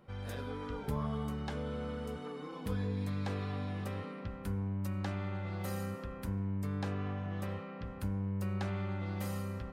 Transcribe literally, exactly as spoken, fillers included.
ever wander away.